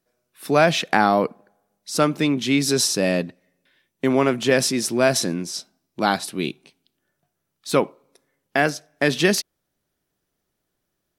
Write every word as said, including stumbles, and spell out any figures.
flesh out something Jesus said in one of Jesse's lessons last week. So, as as Jesse